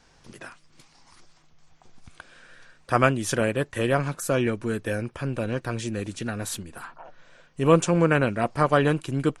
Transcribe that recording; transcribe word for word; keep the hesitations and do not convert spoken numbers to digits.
다만 이스라엘의 대량 학살 여부에 대한 판단을 당시 내리진 않았습니다. 이번 청문회는 라파 관련 긴급